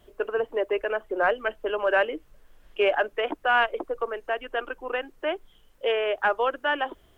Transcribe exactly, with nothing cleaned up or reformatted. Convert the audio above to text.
director de la Cineteca Nacional, Marcelo Morales, que ante esta este comentario tan recurrente eh, aborda las